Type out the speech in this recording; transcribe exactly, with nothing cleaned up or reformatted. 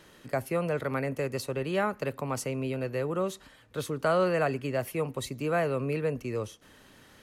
Del remanente de tesorería, tres coma seis millones de euros, resultado de la liquidación positiva de dos mil veintidós.